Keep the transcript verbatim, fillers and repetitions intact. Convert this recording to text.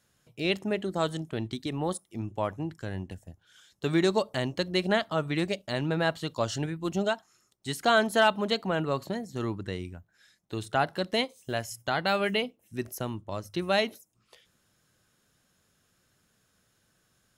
Eighth में two thousand twenty के most important current affair. तो वीडियो को एंड तक देखना है और वीडियो के एंड में मैं आपसे क्वेश्चन भी पूछूंगा जिसका आंसर आप मुझे कमेंट बॉक्स में ज़रूर बताइएगा। तो स्टार्ट करते हैं। Let's start our day with some positive vibes.